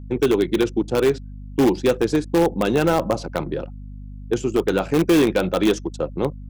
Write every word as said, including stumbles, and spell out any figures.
gente lo que quiere escuchar es, tú, si haces esto, mañana vas a cambiar. Eso es lo que la gente le encantaría escuchar, ¿no?